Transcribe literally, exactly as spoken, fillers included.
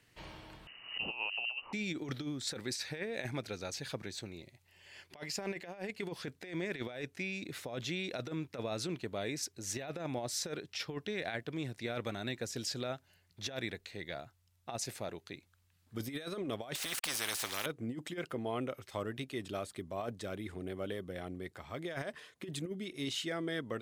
Urdu service है, अहमद रजा से खबरें सुनिए। पाकिस्तान ने कहा है कि वो खित्ते में रिवायती फौजी अदम तवाज़ुन के बाइस ज़्यादा मौसर छोटे एटमी हथियार बनाने का सिलसिला जारी रखेगा। आसिफ फारूकी। वज़ीर-ए-आज़म नवाज शरीफ की ज़ेर सदारत न्यूक्लियर कमांड अथॉरिटी के इजलास के बाद जारी होने वाले बयान में कहा गया है कि जनूबी एशिया में बढ़